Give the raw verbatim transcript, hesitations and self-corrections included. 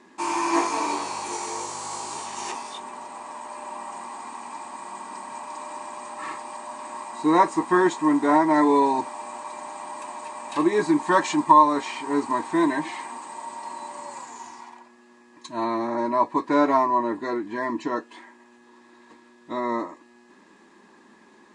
So that's the first one done. I will I'll be using friction polish as my finish. Uh, and I'll put that on when I've got it jam chucked. Uh,